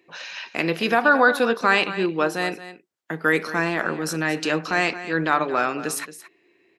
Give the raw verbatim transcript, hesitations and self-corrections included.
And if you've ever worked with a client who wasn't a great client or was an ideal client, you're not alone. This